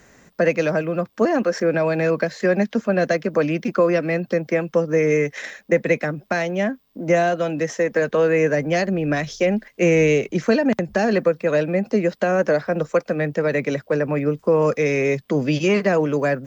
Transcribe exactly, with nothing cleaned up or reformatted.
para que los alumnos puedan recibir una buena educación. Esto fue un ataque político, obviamente, en tiempos de, de pre-campaña, ya donde se trató de dañar mi imagen, eh, y fue lamentable porque realmente yo estaba trabajando fuertemente para que la Escuela Moyulco eh, tuviera un lugar